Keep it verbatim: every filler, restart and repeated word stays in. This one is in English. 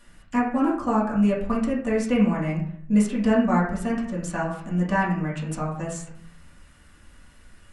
At one o'clock on the appointed Thursday morning, Mister Dunbar presented himself in the diamond merchant's office.